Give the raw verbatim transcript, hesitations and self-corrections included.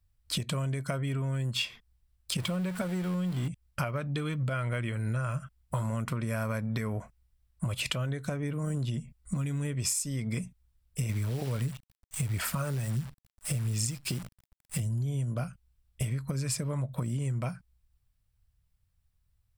kitondeka birungi. Kitondeka birungi abaddewo ebbanga lyonna omuntu ly'abaddewo. Mu kitondeka birungi mulimu ebisiige, ebiwoole, ebifaananyi, emiziki, ennyimba, ebikozesebwa mu kuyimba,